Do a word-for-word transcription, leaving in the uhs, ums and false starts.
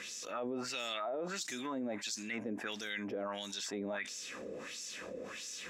I was uh, I was just Googling like just Nathan Fielder in general and just seeing like